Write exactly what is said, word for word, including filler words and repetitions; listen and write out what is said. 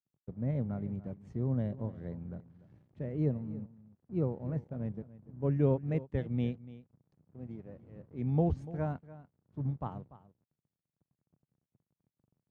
per me è una limitazione orrenda. Cioè io, non, io onestamente voglio mettermi, come dire, in mostra su un palco.